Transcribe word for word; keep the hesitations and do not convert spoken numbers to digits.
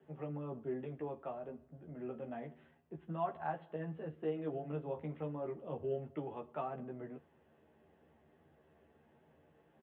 from a building to a car in the middle of the night, it's not as tense as saying a woman is walking from her a home to her car in the middle.